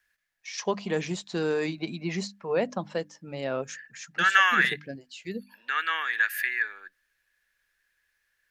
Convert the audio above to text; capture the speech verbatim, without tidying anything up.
Je crois qu'il a juste, heu, il est il est juste poète en fait, mais heu, je je suis pas Non, sûre qu'il non ait fait et plein d'études. non, non, il a fait, heu